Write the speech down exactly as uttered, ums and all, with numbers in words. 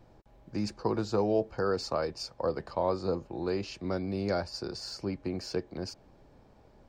These protozoal parasites are the cause of leishmaniasis, sleeping sickness.